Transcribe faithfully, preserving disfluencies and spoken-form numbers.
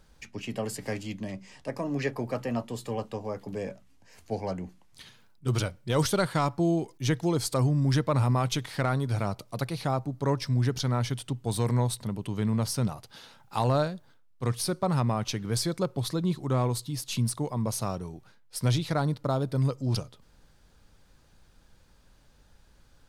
počítali se každý dny, tak on může koukat i na to z tohle toho jakoby pohledu. Dobře, já už teda chápu, že kvůli vztahu může pan Hamáček chránit hrad a taky chápu, proč může přenášet tu pozornost nebo tu vinu na Senát. Ale proč se pan Hamáček ve světle posledních událostí s čínskou ambasádou snaží chránit právě tenhle úřad?